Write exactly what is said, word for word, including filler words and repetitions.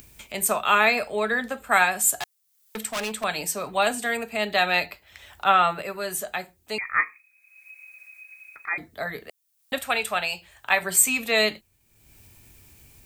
And so I ordered the press of twenty twenty. So it was during the pandemic. Um, it was, I think, or end of twenty twenty. I've received it